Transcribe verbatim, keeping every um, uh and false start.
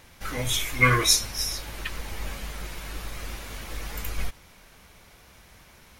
Cause fluorescence.